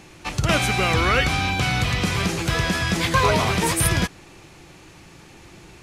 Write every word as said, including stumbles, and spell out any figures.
That's about right.